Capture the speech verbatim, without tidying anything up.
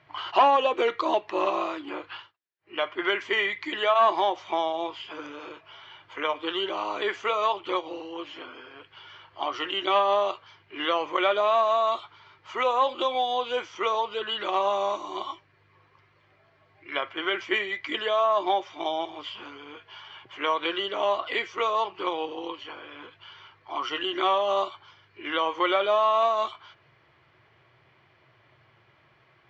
Oh, la belle campagne, la plus belle fille qu'il y a en France. Fleur de lilas et fleur de rose. Angelina, la voilà là. Fleur de rose et fleur de lilas. La plus belle fille qu'il y a en France. Fleur de lilas et fleur de rose. Angelina, la voilà là.